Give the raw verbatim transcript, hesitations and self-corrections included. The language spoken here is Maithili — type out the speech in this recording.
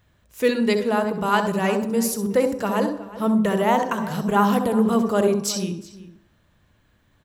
फिल्म देखलाक बाद रातिमे सुतैत काल हम डरायल आ घबराहट अनुभव करैत छी।